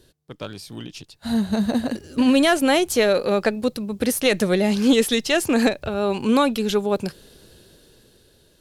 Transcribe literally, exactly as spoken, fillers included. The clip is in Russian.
пытались вылечить? Меня, знаете, как будто бы преследовали они, если честно, многих животных.